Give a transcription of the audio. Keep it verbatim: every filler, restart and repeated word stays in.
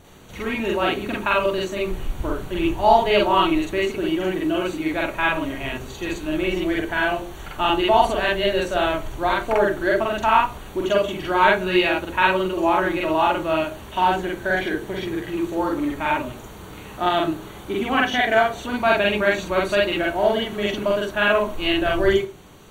extremely light. You can paddle with this thing for I mean, all day long, and it's basically, you don't even notice that you've got a paddle in your hands. It's just an amazing way to paddle. Um, they've also added in this uh, rock forward grip on the top, which helps you drive the, uh, the paddle into the water and get a lot of uh, positive pressure pushing the canoe forward when you're paddling. Um, if you want to check it out, swing by Bending Branch's website. They've got all the information about this paddle and uh, where you